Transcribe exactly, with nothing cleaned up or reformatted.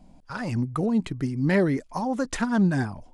I am going to be merry all the time now.